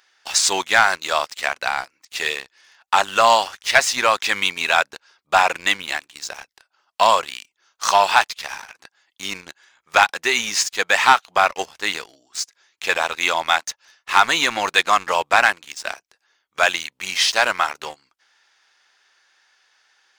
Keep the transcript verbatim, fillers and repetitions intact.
سوگند یاد کردند که الله کسی را که میمیرد بر نمی انگیزد. آری خواهد کرد. این وعده است که به حق بر عهده اوست که در قیامت همه مردگان را برانگیزد، ولی بیشتر مردم